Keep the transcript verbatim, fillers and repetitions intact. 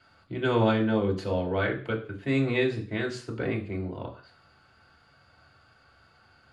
You know, I know it's all right, but the thing is against the banking laws.